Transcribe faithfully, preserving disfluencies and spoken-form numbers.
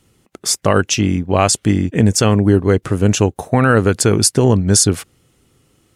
starchy, waspy, in its own weird way, provincial corner of it. So it was still a missive